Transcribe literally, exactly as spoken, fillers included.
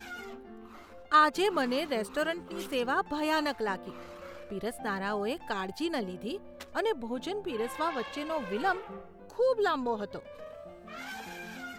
આજે મને રેસ્ટોરન્ટની સેવા ભયાનક લાગી. પીરસનારાઓએ કાળજી ન લીધી અને ભોજન પીરસવા વચ્ચેનો વિલંબ ખૂબ લાંબો હતો.